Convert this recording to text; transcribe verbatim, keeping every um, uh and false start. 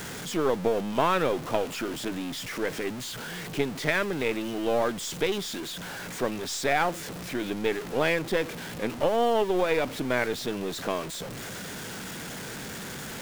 Miserable monocultures of these triffids, contaminating large spaces from the south through the mid-Atlantic and all the way up to Madison, Wisconsin.